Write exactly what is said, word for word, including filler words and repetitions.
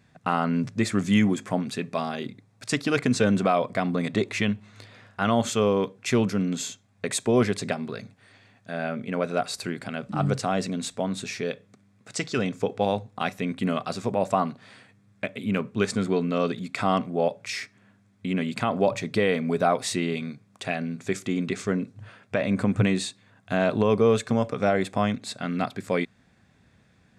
And this review was prompted by particular concerns about gambling addiction and also children's exposure to gambling. Um, you know, whether that's through kind of mm. advertising and sponsorship, particularly in football. I think, you know, as a football fan, you know, listeners will know that you can't watch, you know, you can't watch a game without seeing ten, fifteen different betting companies' uh, logos come up at various points, and that's before you